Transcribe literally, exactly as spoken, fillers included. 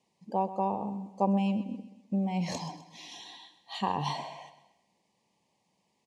ก็ก็ก็ไม่ไม่ค่ะค่ะ